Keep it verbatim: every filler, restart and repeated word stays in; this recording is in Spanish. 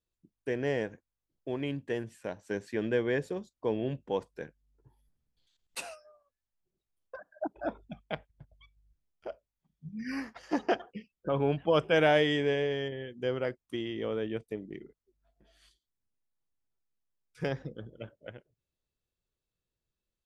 tener una intensa sesión de besos con un póster. Con un póster ahí de, de Brad Pitt o de Justin Bieber.